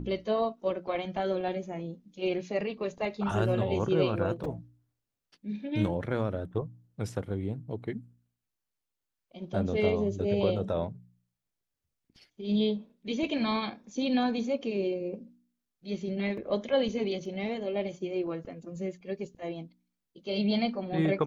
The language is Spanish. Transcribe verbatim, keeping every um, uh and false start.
completo por cuarenta dólares ahí, que el ferry cuesta quince Ah, no, dólares re ida y vuelta. barato. Ujú. No, re barato. Está re bien, ok. Entonces, Anotado, lo tengo este, anotado. sí, dice que no, sí, no, dice que diecinueve, otro dice diecinueve dólares ida y vuelta, entonces creo que está bien. Y que ahí viene como un Sí,